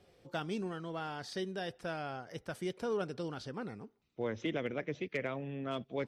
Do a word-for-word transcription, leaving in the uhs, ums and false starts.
camino, una nueva senda esta, esta fiesta durante toda una semana, ¿no? Pues sí, la verdad que sí, que era una apuesta